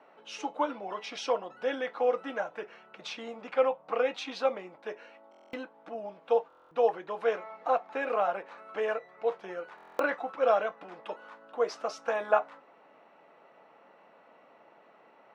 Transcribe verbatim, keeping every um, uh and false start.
Su quel muro ci sono delle coordinate che ci indicano precisamente il punto dove dover atterrare per poter recuperare appunto questa stella.